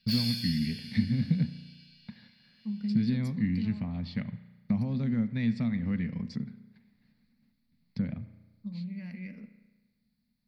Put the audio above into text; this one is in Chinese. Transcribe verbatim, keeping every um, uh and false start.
是用鱼，直接用鱼去发酵，然后那个内脏也会留着。对啊。哦，越来越恶。